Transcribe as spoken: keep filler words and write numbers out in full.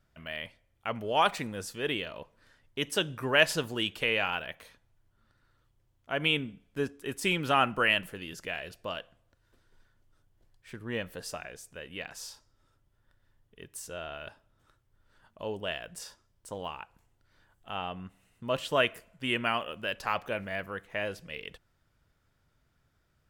anime. I'm watching this video. It's aggressively chaotic. I mean, th- it seems on brand for these guys, but should reemphasize that, yes, it's, uh, oh, lads, it's a lot. Um, much like the amount that Top Gun Maverick has made.